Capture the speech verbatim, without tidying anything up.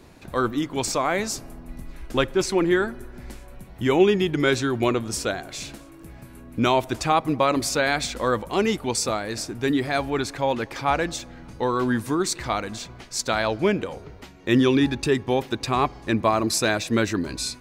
are of equal size, like this one here, you only need to measure one of the sash. Now, if the top and bottom sash are of unequal size, then you have what is called a cottage or a reverse cottage style window. And you'll need to take both the top and bottom sash measurements.